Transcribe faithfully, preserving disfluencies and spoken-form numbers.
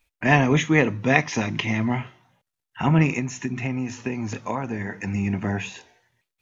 Man, I wish we had a backside camera. How many instantaneous things are there in the universe?